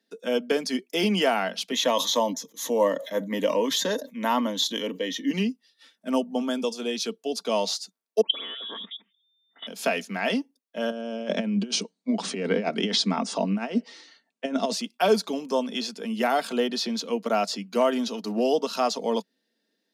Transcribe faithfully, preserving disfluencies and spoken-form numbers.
uh, bent u één jaar speciaal gezant voor het Midden-Oosten namens de Europese Unie. En op het moment dat we deze podcast op vijf mei, uh, en dus ongeveer ja, de eerste maand van mei. En als die uitkomt, dan is het een jaar geleden sinds operatie Guardians of the Wall, de Gaza-oorlog,